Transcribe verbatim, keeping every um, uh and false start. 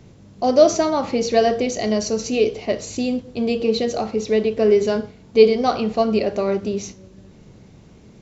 Although some of his relatives and associates had seen indications of his radicalism, they did not inform the authorities.